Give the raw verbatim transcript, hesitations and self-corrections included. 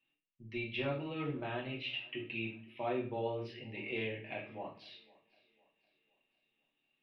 The juggler managed to keep five balls in the air at once.